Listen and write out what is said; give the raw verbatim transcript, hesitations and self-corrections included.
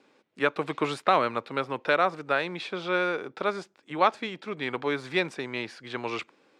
ja to wykorzystałem, natomiast no teraz wydaje mi się, że teraz jest i łatwiej i trudniej, no bo jest więcej miejsc, gdzie możesz